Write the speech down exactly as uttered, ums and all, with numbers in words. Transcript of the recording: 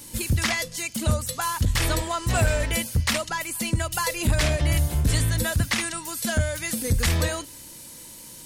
Keep the ratchet close by. Someone murdered. Nobody seen, nobody heard it. Just another funeral service. Niggas will